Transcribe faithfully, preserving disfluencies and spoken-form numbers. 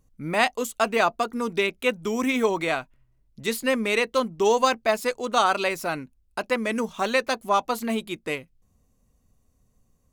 ਮੈਂ ਉਸ ਅਧਿਆਪਕ ਨੂੰ ਦੇਖ ਕੇ ਦੂਰ ਹੀ ਹੋ ਗਿਆ ਜਿਸ ਨੇ ਮੇਰੇ ਤੋਂ ਦੋ ਵਾਰ ਪੈਸੇ ਉਧਾਰ ਲਏ ਸਨ ਅਤੇ ਮੈਨੂੰ ਹਾਲੇ ਤੱਕ ਵਾਪਸ ਨਹੀਂ ਕੀਤੇ।